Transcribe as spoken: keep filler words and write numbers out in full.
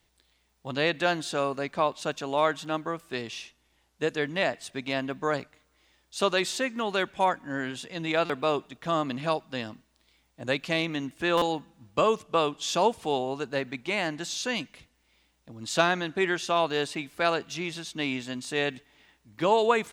When they had done so, they caught such a large number of fish that their nets began to break. So they signaled their partners in the other boat to come and help them. And they came and filled both boats so full that they began to sink. And when Simon Peter saw this, he fell at Jesus' knees and said, "Go away